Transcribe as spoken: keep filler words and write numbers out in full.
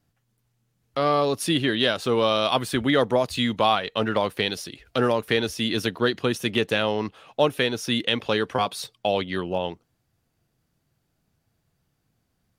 Uh, let's see here. Yeah, so uh, obviously we are brought to you by Underdog Fantasy. Underdog Fantasy is a great place to get down on fantasy and player props all year long.